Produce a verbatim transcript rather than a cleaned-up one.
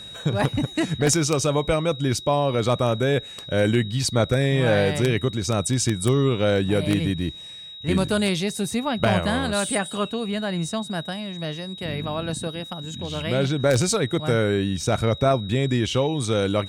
Ouais. Mais c'est ça, ça va permettre les sports. J'entendais euh, le Guy ce matin ouais. euh, dire, écoute, les sentiers, c'est dur. Il euh, y a ouais. des... des, des Les motoneigistes aussi vont être ben, contents. Là. Pierre Croteau vient dans l'émission ce matin. J'imagine qu'il va avoir le sourire fendu jusqu'aux oreilles. Ben, c'est ça. Écoute, ouais. euh, ça retarde bien des choses. Euh,